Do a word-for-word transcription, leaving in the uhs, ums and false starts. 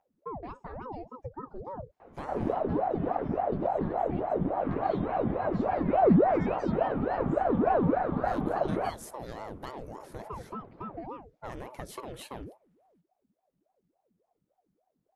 Ana kaçırmışım.